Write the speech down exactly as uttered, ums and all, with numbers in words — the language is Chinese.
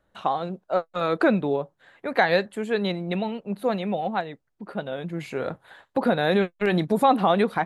好像呃呃更多，因为感觉就是你柠檬你做柠檬的话，你不可能就是不可能就是你不放糖就还